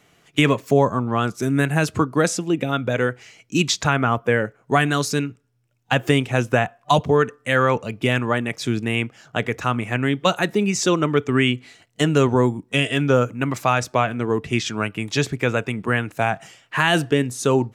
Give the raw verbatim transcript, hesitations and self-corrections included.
Gave up four earned runs and then has progressively gotten better each time out there. Ryan Nelson, I think, has that upward arrow again right next to his name, like a Tommy Henry. But I think he's still number three in the ro- in the number five spot in the rotation ranking, just because I think Brandon Pfaadt has been so